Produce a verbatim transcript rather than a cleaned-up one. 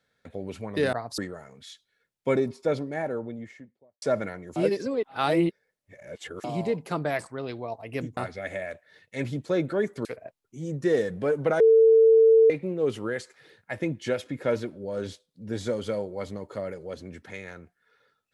was one of yeah. the top three rounds. But it doesn't matter when you shoot plus seven on your fight. I yeah, that's her. He did come back really well. I give him guys I had, and he played great through that. He did, but but I taking those risks. I think just because it was the Zozo, it wasn't Okada, it wasn't Japan.